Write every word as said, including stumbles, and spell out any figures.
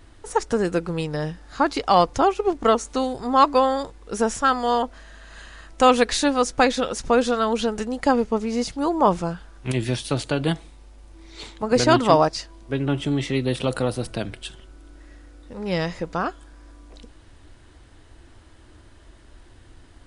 Co wtedy do gminy? Chodzi o to, że po prostu mogą za samo to, że krzywo spojrzę, spojrzę na urzędnika, wypowiedzieć mi umowę. I wiesz co wtedy? Mogę będą się odwołać. Ci, będą ci musieli dać lokal zastępczy. Nie, chyba.